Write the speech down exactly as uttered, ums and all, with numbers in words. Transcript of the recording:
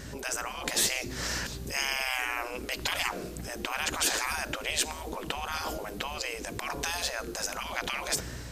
Desde luego que sí. Eh, Victoria, eh, tú eres consejera de Turismo, Cultura, Juventud y Deportes, y desde luego que todo lo que está